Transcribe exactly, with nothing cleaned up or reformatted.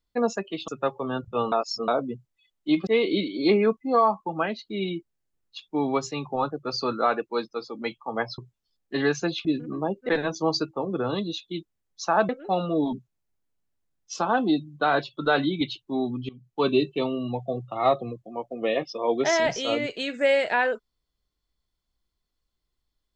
nessa questão que você tá comentando, sabe? E, você, e, e o pior, por mais que, tipo, você encontre a pessoa lá depois, então você meio que conversa, às vezes essas diferenças vão ser tão grandes que, sabe como, sabe, da, tipo, da liga, tipo, de poder ter um contato, uma, uma conversa, algo assim, é, sabe? E, e ver... A...